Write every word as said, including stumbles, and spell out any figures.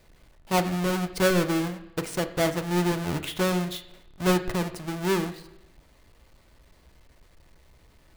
have no utility except as a medium of exchange, may come to be used.